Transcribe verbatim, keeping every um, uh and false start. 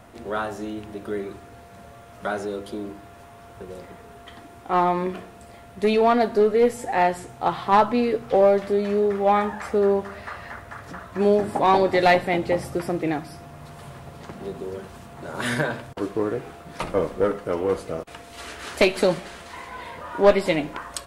Rozzy, the great Rozzy Okeem. Um, do you want to do this as a hobby, or do you want to move on with your life and just do something else? You do it. Nah. Recording? Oh, that, that was stop. Take two. What is your name?